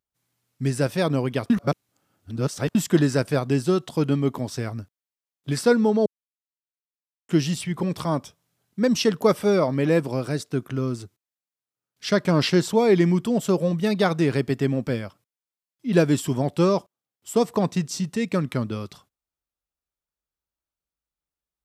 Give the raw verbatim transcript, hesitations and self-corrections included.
Mes affaires ne regardent pas plus que les affaires des autres ne me concernent. Les seuls moments que j'y suis contrainte, même chez le coiffeur, mes lèvres restent closes. Chacun chez soi et les moutons seront bien gardés, répétait mon père. Il avait souvent tort, sauf quand il citait quelqu'un d'autre.